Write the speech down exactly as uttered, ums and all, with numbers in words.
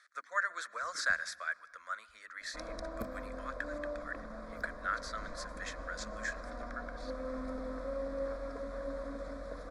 The porter was well satisfied with the money he had received, but when he ought to have departed, he could not summon sufficient resolution for the purpose.